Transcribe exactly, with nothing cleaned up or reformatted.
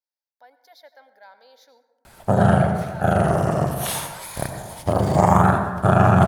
पञ्चशतं ग्रामेषु